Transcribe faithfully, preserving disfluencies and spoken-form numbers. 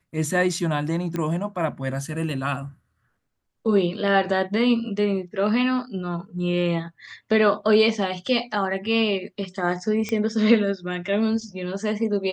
ese adicional de nitrógeno para poder hacer el helado. Uy, la verdad de, de nitrógeno, no, ni idea. Pero oye, ¿sabes qué? Ahora que estabas tú diciendo sobre los macarons, yo no sé si tú